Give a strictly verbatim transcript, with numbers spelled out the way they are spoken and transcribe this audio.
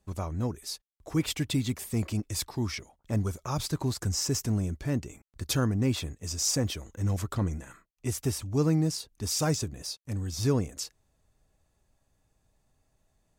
without notice. Quick strategic thinking is crucial, and with obstacles consistently impending, determination is essential in overcoming them. It's this willingness, decisiveness, and resilience